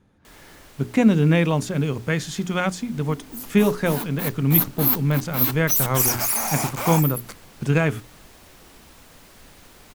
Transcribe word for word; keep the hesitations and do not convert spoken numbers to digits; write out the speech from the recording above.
We kennen de Nederlandse en de Europese situatie. Er wordt veel geld in de economie gepompt om mensen aan het werk te houden en te voorkomen dat bedrijven